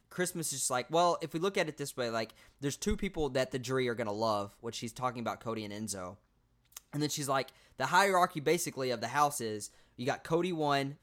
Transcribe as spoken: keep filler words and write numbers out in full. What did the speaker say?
Christmas is just like, well, if we look at it this way, like, there's two people that the jury are going to love, which she's talking about Cody and Enzo. And then she's like, the hierarchy basically of the house is, you got Cody one,